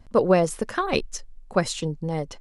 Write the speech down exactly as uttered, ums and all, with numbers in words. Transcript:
"But where's the kite?" questioned Ned.